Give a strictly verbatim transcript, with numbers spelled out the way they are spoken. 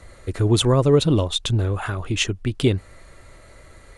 Baker was rather at a loss to know how he should begin.